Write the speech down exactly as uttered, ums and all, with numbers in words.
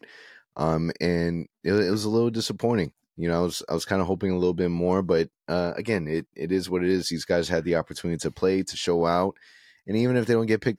Um, and it, it was a little disappointing. You know, I was I was kind of hoping a little bit more, but uh, again, it, it is what it is. These guys had the opportunity to play, to show out, and even if they don't get picked